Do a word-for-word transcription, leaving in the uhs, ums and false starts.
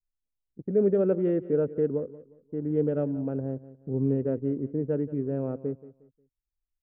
इसलिए मुझे मतलब ये तेरह स्टेट के लिए मेरा मन है घूमने का, कि इतनी सारी चीज़ें हैं वहाँ पे।